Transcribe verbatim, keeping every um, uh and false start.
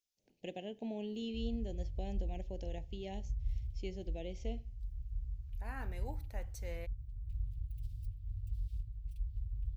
preparar como un living donde se puedan tomar fotografías, si eso te parece. Ah, me gusta, che.